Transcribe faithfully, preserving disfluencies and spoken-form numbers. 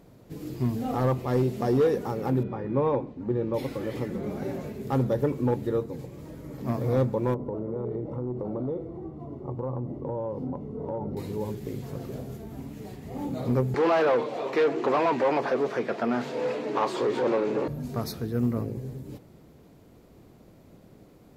Ara pai pai ang ani pai no bini no ko tole khan ani pai kan no kiro to nga bono to nga ni thang to mane apra am o o bodi wam pe sa ndo bolai ro ke ko bang bo ma phai bu phai ka na pass hoi jon ro pass hoi jon ro